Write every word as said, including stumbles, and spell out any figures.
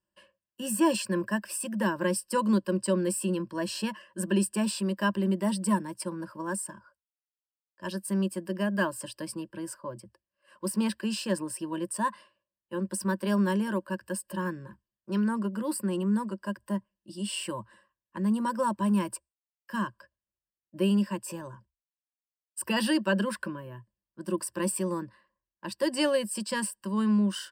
Изящным, как всегда, в расстегнутом темно-синем плаще с блестящими каплями дождя на темных волосах. Кажется, Митя догадался, что с ней происходит. Усмешка исчезла с его лица, и он посмотрел на Леру как-то странно, немного грустно и немного как-то еще. Она не могла понять, как, да и не хотела. «Скажи, подружка моя», — вдруг спросил он, «а что делает сейчас твой муж